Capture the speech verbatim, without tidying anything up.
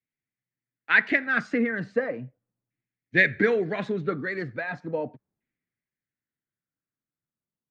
I cannot sit here and say that Bill Russell's the greatest basketball player.